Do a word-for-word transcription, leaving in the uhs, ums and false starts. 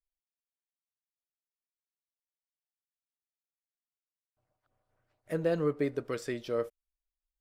And then repeat the procedure